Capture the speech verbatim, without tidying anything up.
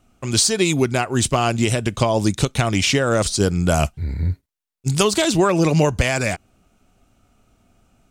from the city would not respond. You had to call the Cook County sheriffs, and uh, mm-hmm. those guys were a little more badass.